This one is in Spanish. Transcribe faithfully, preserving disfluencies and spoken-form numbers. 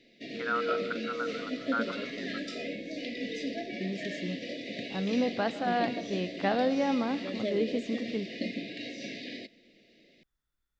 que eran otras personas con las que estaba conviviendo. Sí, sí, sí. A mí me pasa que cada día más, como te dije, siento que el